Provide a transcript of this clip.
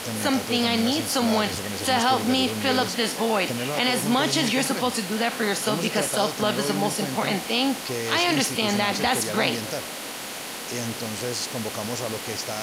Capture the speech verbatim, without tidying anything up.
something. I need someone to help me fill up this void. And as much as you're supposed to do that for yourself because self-love is the most important thing, I understand that. That's great.